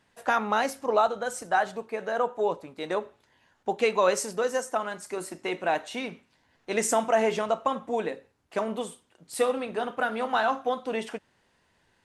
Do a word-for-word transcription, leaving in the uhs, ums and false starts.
ficar mais pro lado da cidade do que do aeroporto, entendeu? Porque igual esses dois restaurantes que eu citei para ti, eles são para a região da Pampulha, que é um dos, se eu não me engano, para mim é o maior ponto turístico